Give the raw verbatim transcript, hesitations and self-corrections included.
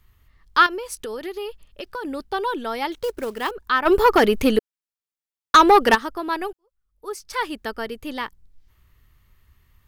ଆମେ ଷ୍ଟୋରରେ ଏକ ନୂତନ ଲୟାଲ୍ଟି ପ୍ରୋଗ୍ରାମ ଆରମ୍ଭ କରିଥିଲୁ, ଆମ ଗ୍ରାହକମାନଙ୍କୁ ଉତ୍ସାହିତ କରିଥିଲା।